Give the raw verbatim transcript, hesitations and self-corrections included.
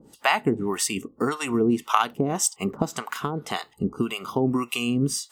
Backers will receive early release podcasts and custom content, including homebrew games,